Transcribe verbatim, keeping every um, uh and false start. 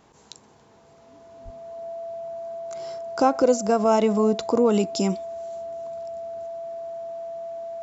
как разговаривают кролики